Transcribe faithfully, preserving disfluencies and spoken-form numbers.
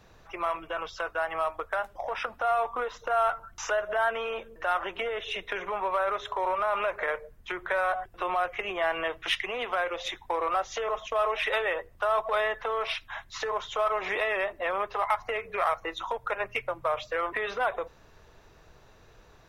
تیمان بدەن و سەردانیمان بکەن. خۆشم تاوەکو ئێستا سەردانی تاقیگەیەکی توشبوون بە ڤایرۆسی کۆڕۆنام نەکرد، چونکە تۆمارکردنیان پشکنینی ڤایرۆسی کۆڕۆنا سێ ڕۆژ چوار ڕۆژی ئەوێ، تاوەکو ئەوێتەوەش سێ ڕۆژ چوار ڕۆژی ئەوێ، ئێمە متر هەفتەیەک دوو هەفتەیە خوب کەرنتیکەم باشترە و پێویست ناکەم.